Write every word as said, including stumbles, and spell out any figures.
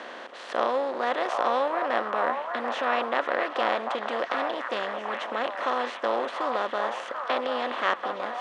So let us all remember and try never again to do anything which might cause those who love us any unhappiness.